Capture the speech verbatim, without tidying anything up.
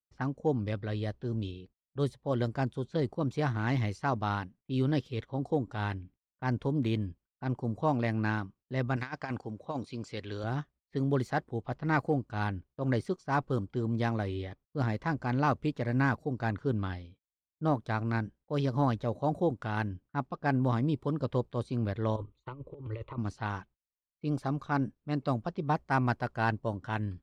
สังคมแบบละเอียดตื่มอีกโดยเฉพาะเรื่องการชดเชยความเสียหายให้ชาวบ้านที่อยู่ในเขตของโครงการการถมดินการคุ้มครองแหล่งน้ำและปัญหาการคุ้มครองสิ่งเศษเหลือซึ่งบริษัทผู้พัฒนาโครงการต้องได้ศึกษาเพิ่มเติมอย่างละเอียดเพื่อให้ทางการลาวพิจารณาโครงการขึ้นใหม่นอกจากนั้นก็ยังให้เจ้าของโครงการรับประกันบ่ให้มีผลกระทบต่อสิ่งแวดล้อมสังคมและธรรมชาติสิ่งสำคัญแม่นต้องปฏิบัติตามมาตรการป้องกัน